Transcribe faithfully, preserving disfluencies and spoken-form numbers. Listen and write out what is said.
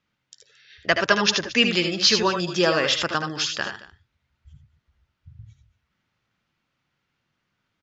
Да потому что ты, блин, ничего не делаешь, потому что...